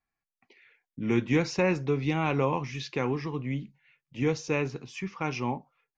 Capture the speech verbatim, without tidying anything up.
Le diocèse devient alors jusqu'à aujourd'hui diocèse suffragant